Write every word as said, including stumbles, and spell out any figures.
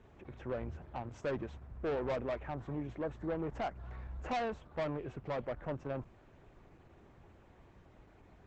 terrains and stages, or a rider like Hamilton who just loves to go on the attack. Tyres, finally, is supplied by Continental.